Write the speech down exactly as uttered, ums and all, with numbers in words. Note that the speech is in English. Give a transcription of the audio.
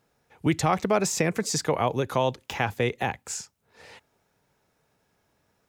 We talked about a San Francisco outlet called Cafe X.